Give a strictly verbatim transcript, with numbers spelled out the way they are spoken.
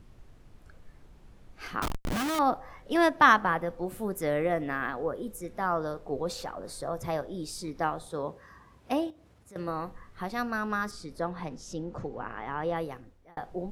好，然后因为爸爸的不负责任啊，我一直到了国小的时候才有意识到说，哎，怎么好像妈妈始终很辛苦啊，然后要养呃我